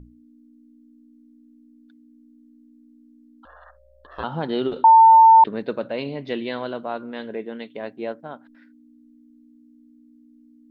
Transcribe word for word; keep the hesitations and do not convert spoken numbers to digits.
हाँ हाँ जरूर। तुम्हें तो पता ही है जलियांवाला बाग में अंग्रेजों ने क्या किया था।